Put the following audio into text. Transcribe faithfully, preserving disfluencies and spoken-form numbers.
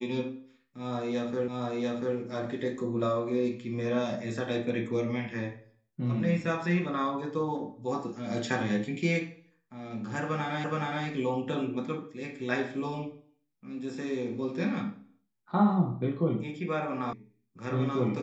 फिर हाँ, या फिर हाँ, या फिर आर्किटेक्ट को बुलाओगे कि मेरा ऐसा टाइप का रिक्वायरमेंट है, अपने हम्म। हिसाब से ही बनाओगे तो बहुत अच्छा रहेगा। क्योंकि एक अ, घर बनाना बनाना एक लॉन्ग टर्म, मतलब एक लाइफ लॉन्ग, जैसे बोलते हैं ना, हाँ हाँ बिल्कुल। एक ही बार बनाओ, घर बनाओगे बिल्कुल। तो